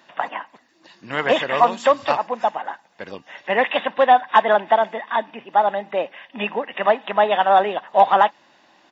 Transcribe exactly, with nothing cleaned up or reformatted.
Vaya. nueve cero dos. Es con tontos ah, a punta pala. Perdón. Pero es que se pueda adelantar ante, anticipadamente ningún, que, vaya, que vaya a ganar la Liga. Ojalá.